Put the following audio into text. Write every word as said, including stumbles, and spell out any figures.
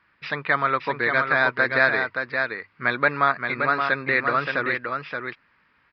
સંખ્યામાં લોકો ભેગા થયા હતા જ્યારે મેલબર્નમાં ઇન્વાન્સન ડે ડોન સર્વિસ